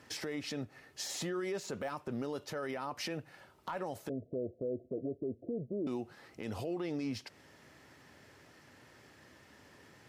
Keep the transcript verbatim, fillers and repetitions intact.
administration serious about the military option? I don't think so, folks, but what they could do in holding these